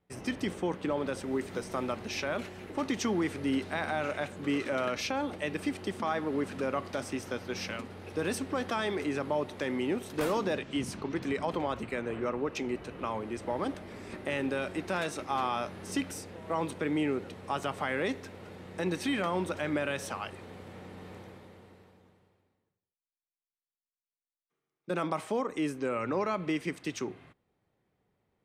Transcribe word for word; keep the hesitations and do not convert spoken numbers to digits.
thirty-four kilometers with the standard shell, forty-two with the A R F B uh, shell, and fifty-five with the rocket assisted shell. The resupply time is about ten minutes, the loader is completely automatic and you are watching it now in this moment, and uh, it has uh, six rounds per minute as a fire rate and three rounds M R S I. The number four is the Nora B fifty-two.